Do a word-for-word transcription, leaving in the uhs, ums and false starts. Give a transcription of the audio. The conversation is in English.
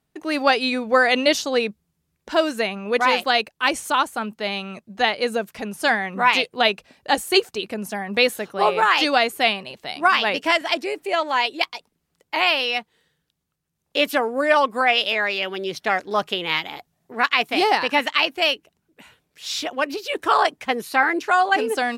what you were initially posing, which right. is like, I saw something that is of concern, right? Do, like a safety concern, basically. Well, right. Do I say anything? Right, like, because I do feel like, yeah, A, it's a real gray area when you start looking at it, right? I think. Yeah. Because I think, sh- what did you call it? Concern trolling? Concern